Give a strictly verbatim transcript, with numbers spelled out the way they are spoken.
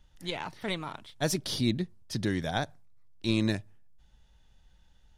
Yeah, pretty much. As a kid, to do that in